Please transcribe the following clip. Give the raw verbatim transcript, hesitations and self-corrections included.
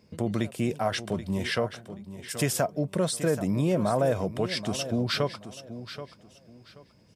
publiky až po dnešok ste sa uprostred nie malého počtu skúšok